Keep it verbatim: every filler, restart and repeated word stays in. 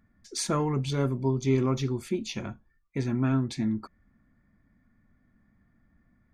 sole observable geological feature is a mountain